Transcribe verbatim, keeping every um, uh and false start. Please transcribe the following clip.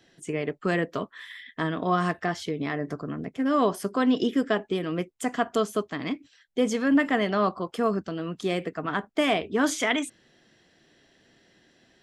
がいるプエルト、あのオアハカ州にあるとこなんだけど、そこに行くかっていうのをめっちゃ葛藤しとったよね。で、自分の中でのこう恐怖との向き合いとかもあって、よし、アリス